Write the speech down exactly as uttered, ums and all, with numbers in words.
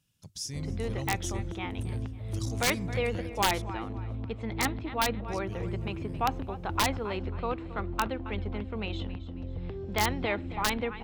to do the actual scanning. First, there's a quiet zone. It's an empty white border that makes it possible to isolate the code from other printed information. Then there are finder